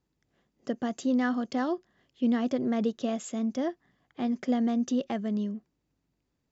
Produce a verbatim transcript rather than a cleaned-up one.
The Patina Hotel United Medicare Centre and Clementi Avenue